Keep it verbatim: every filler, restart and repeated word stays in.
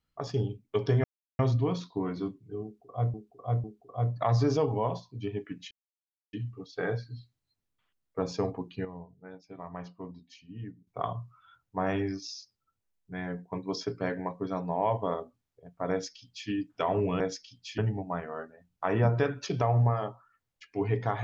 Assim, eu tenho as duas coisas. Eu a a a às vezes eu gosto de repetir processos para ser um pouquinho, né, sei lá, mais produtivo e tal, mas, né, quando você pega uma coisa nova, eh, parece que te dá um ânimo maior, né. Aí até te dá uma tipo, recarrega